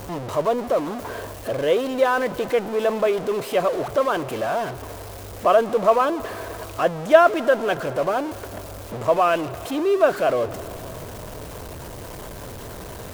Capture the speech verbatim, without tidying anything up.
भवन्तं रैल्यान टिकेट् विलम्बयितुं ह्यः उक्तवान् किल, परन्तु भवान् अद्यापि तत् न कृतवान्। भवान् किमिव करोति?